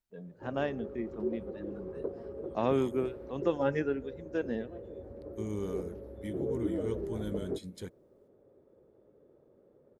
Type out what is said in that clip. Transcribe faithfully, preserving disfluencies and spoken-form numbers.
하나에는 거의 독립을 했는데 아유 그 돈도 많이 들고 힘드네요. 그 미국으로 유학 보내면 진짜